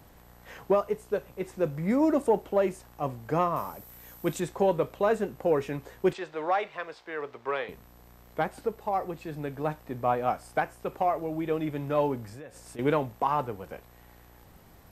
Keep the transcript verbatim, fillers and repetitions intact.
Well, it's the, it's the beautiful place of God, which is called the pleasant portion, which is the right hemisphere of the brain. That's the part which is neglected by us. That's the part where we don't even know exists. See, we don't bother with it.